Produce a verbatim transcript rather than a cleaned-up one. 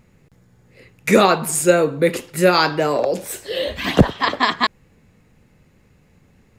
Gonzo McDonald's.